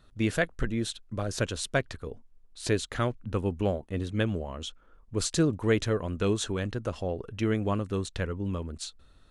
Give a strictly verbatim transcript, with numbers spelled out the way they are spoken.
The effect produced by such a spectacle, says Count de Vaublanc in his memoirs, was still greater on those who entered the hall during one of those terrible moments.